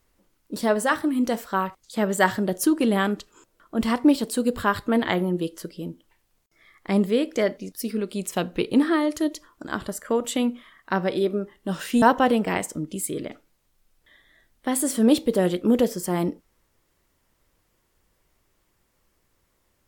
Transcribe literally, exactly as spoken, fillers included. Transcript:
Ich habe Sachen hinterfragt, ich habe Sachen dazugelernt und hat mich dazu gebracht, meinen eigenen Weg zu gehen. Ein Weg, der die Psychologie zwar beinhaltet und auch das Coaching, aber eben noch viel Körper, den Geist und die Seele. Was es für mich bedeutet, Mutter zu sein.